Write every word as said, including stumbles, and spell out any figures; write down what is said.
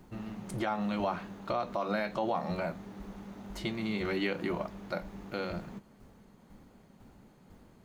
ยังเลยว่ะก็ตอนแรกก็หวังกับที่นี่ไปเยอะอยู่อะแต่เออ